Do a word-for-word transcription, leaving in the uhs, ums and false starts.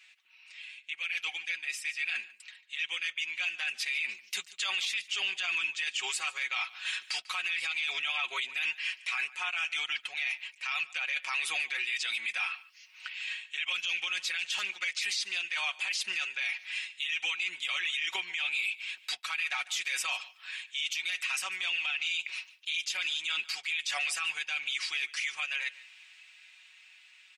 이번에 녹음된 메시지는 일본의 민간단체인 특정 실종자 문제 조사회가 북한을 향해 운영하고 있는 단파 라디오를 통해 다음 달에 방송될 예정입니다. 일본 정부는 지난 천구백칠십 년대와 팔십 년대 일본인 열일곱 명이 북한에 납치돼서 이 중에 다섯 명만이 이천이 년 북일 정상회담 이후에 귀환을 했